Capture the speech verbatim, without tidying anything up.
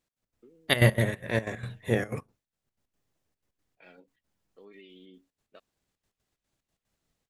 À à à, hiểu. Ờ, tôi thì